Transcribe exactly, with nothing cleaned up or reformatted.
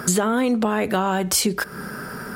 designed by God to